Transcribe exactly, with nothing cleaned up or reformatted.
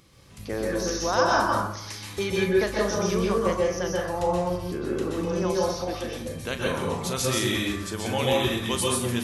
que le soir. Et le quatorze mai, on organise un grand réunion en centre-ville. D'accord, ça c'est vraiment les grosses